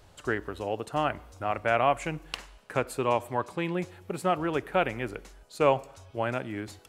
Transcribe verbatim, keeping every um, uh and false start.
scrapers all the time. Not a bad option. Cuts it off more cleanly, but it's not really cutting, is it? So why not use